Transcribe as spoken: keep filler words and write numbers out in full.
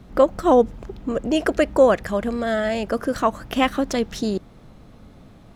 ก็เขานี่ก็ไปโกรธเขาทำไมก็คือเขาแค่เข้าใจผิด